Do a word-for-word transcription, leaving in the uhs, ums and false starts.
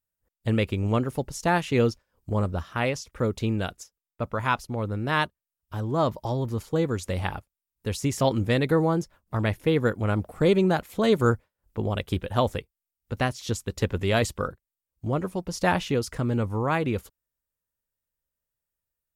and making wonderful pistachios one of the highest protein nuts. But perhaps more than that, I love all of the flavors they have. Their sea salt and vinegar ones are my favorite when I'm craving that flavor but want to keep it healthy. But that's just the tip of the iceberg. Wonderful pistachios come in a variety of